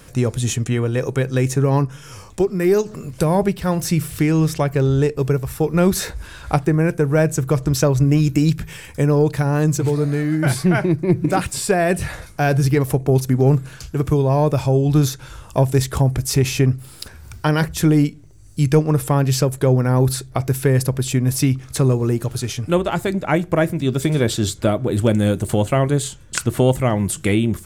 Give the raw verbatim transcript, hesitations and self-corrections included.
the opposition view a little bit later on. But Neil, Derby County feels like a little bit of a footnote at the minute. The Reds have got themselves knee deep in all kinds of other news. That said, uh, there's a game of football to be won. Liverpool are the holders of this competition, and actually you don't want to find yourself going out at the first opportunity to lower league opposition. No, but I think I but I think the other thing of this is that is when the, the fourth round is. So the fourth round game